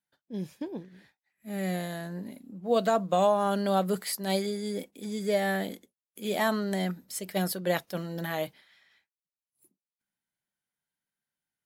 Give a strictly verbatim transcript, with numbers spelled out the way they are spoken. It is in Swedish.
Mhm. Eh, både av barn och av vuxna. I, i, i en sekvens så berättar hon den här